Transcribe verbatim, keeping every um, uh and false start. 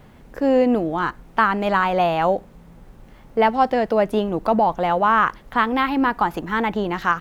คือหนูอะตามในไลน์แล้วแล้วพอเจอตัวจริงหนูก็บอกแล้วว่าครั้งหน้าให้มาก่อนสิบห้านาทีนะคะ